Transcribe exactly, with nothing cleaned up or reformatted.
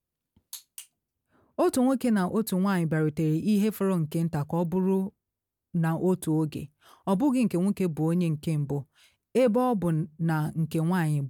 Otu nwoke na otu nwaanyị bịarutere ihe fọrọ nke nta ka ọ bụrụ na otu oge, ọ bụghị nke nwoke bụ onye nke mbụ, ebe ọ bụ na nke nwaanyị